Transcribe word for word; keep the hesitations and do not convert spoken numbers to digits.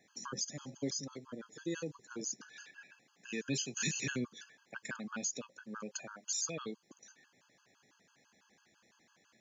first time personally that I did, because the initial video I kind of messed up and wrote text. So